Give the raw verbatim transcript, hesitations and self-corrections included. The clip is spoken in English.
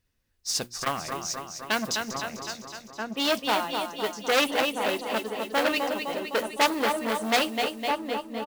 Surprise! Antichrist. Be advised that today's episode covers the following topics that some listeners may make